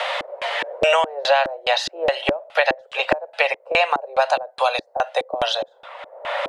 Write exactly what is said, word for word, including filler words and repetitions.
No és ara i ací el lloc per a explicar per què hem arribat a l'actual estat de coses.